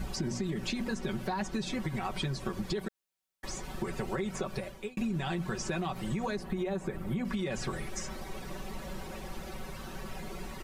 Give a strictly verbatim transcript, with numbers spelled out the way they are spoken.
So see your cheapest and fastest shipping options from different with the rates up to eighty-nine percent off U S P S and U P S rates.